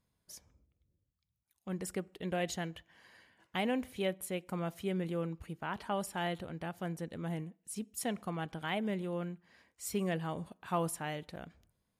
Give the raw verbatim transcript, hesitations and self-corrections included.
Und es gibt in Deutschland einundvierzig Komma vier Millionen Privathaushalte und davon sind immerhin siebzehn Komma drei Millionen Single-Haushalte.